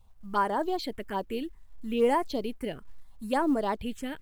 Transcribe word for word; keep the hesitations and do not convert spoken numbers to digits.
बाराव्या शतकातील लीळाचरित्र या मराठीच्या